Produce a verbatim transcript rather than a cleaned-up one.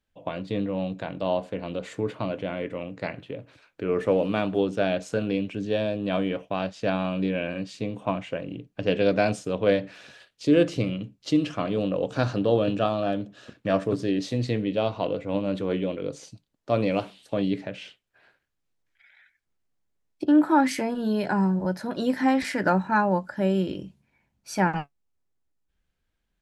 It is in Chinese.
环境中感到非常的舒畅的这样一种感觉。比如说我漫步在森林之间，鸟语花香，令人心旷神怡。而且这个单词会其实挺经常用的，我看很多文章来描述自己心情比较好的时候呢，就会用这个词。到你了，从一开始。心旷神怡啊，我从一开始的话，我可以想